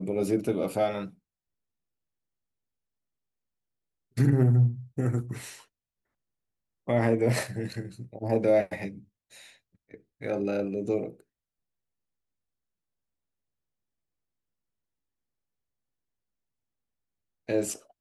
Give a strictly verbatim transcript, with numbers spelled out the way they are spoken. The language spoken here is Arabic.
البرازيل تبقى فعلا. واحد واحد واحد. يلا يلا دورك. اسأل.